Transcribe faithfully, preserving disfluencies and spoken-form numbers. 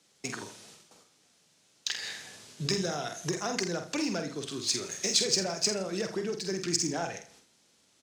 Della de anche della prima ricostruzione, e cioè c'era c'erano gli acquedotti da ripristinare.